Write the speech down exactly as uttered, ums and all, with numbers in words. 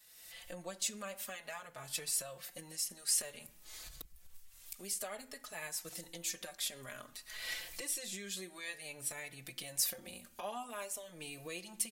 and what you might find out about yourself in this new setting. We started the class with an introduction round. This is usually where the anxiety begins for me. All eyes on me, waiting to